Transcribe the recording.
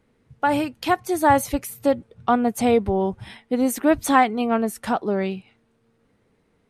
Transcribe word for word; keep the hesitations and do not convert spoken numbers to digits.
But he kept his eyes fixed on the table, with his grip tightening on his cutlery.